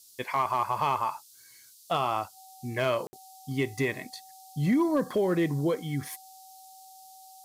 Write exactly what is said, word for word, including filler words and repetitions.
it. Ha ha ha ha ha. Uh, no, you didn't. You reported what you